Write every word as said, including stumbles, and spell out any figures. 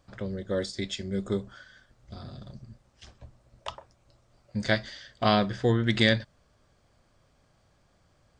in regards to Ichimoku. Um, okay, uh, before we begin,